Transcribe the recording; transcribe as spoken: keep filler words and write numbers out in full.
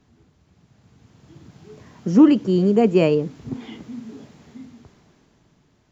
жулики и негодяи